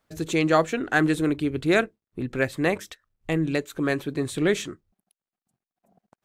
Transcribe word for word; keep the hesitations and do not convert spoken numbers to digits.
the change option. I'm just going to keep it here. We'll press next and let's commence with installation.